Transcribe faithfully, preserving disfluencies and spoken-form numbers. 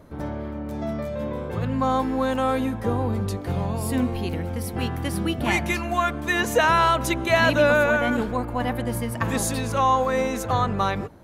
When, Mom, when are you going to call? Soon, Peter. This week, this weekend. We can work this out together. Maybe before then you'll work whatever this is out. This is always on my mind.